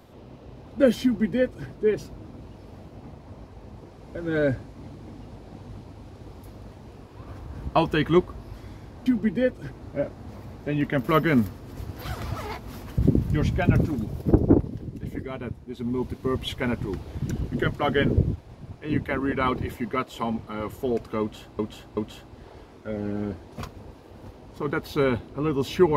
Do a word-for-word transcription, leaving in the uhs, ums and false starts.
Dat should be dit. Dus. En uh, I'll take a look. Should be dit. Yeah. Then you can plug in your scanner tool. If you got it, this is a multi-purpose scanner tool. You can plug in and you can read out if you got some uh, fault codes. codes, codes. Uh, so that's uh, a little short.